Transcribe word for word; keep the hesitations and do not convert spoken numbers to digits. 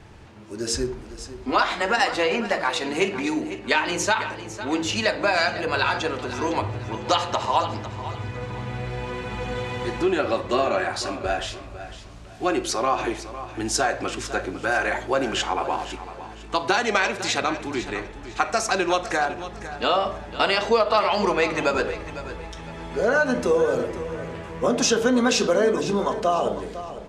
وده سيد ما احنا بقى جايين لك عشان نهيل بيو، يعني نساعدك ونشيلك بقى قبل ما العجله تخرمك وتضحضح عظمك. الدنيا غداره يا حسام باشا، واني بصراحه من ساعه ما شفتك امبارح واني مش على بعضي. طب ده انا ما عرفتش انام طول الليل حتى اسال الواد كان. اه انا يا اخويا طال عمره ما يكذب ابدا. يا راجل انت هو وانتوا شايفيني ماشي برايل وجيبي مقطعه ولا ايه؟